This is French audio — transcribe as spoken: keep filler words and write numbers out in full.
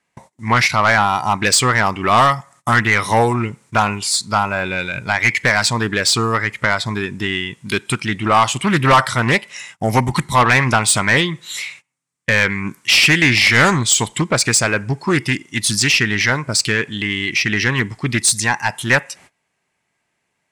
moi, je travaille en, en blessure et en douleur. Un des rôles dans, le, dans la, la, la récupération des blessures, récupération des, des, de toutes les douleurs, surtout les douleurs chroniques, on voit beaucoup de problèmes dans le sommeil. Euh, chez les jeunes, surtout, parce que ça a beaucoup été étudié chez les jeunes, parce que les, chez les jeunes, il y a beaucoup d'étudiants athlètes